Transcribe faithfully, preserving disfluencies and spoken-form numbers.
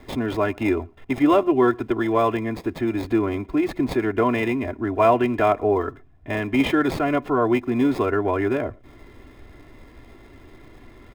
listeners like you. If you love the work that the Rewilding Institute is doing, please consider donating at rewilding dot org. And be sure to sign up for our weekly newsletter while you're there.